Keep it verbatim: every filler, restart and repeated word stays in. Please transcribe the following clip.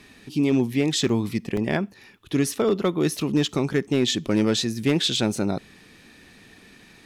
dzięki niemu większy ruch w witrynie, który swoją drogą jest również konkretniejszy, ponieważ jest większa szansa na